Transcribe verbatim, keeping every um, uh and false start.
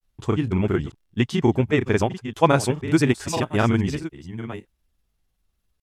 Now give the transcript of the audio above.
Centre-ville de Montpellier. L'équipe au complet est présente, trois maçons, deux électriciens et un menuisier.